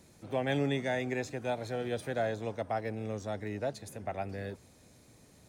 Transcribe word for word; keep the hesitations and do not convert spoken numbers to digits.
Actualment l'únic ingrés que té la reserva de biosfera és el que paguen els acreditats, que estem parlant de